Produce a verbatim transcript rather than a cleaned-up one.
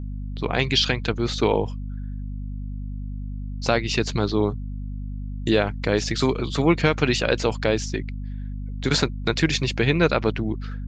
so eingeschränkter wirst du auch, sage ich jetzt mal so, ja, geistig, so, sowohl körperlich als auch geistig. Du bist natürlich nicht behindert, aber du